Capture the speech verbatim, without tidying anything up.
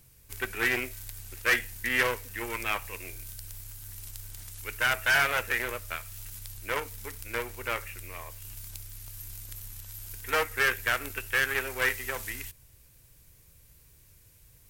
te green zei bio June afternoon. But that's anything in the past. No, but no production loss. The club place got him to tell you the way to your beast.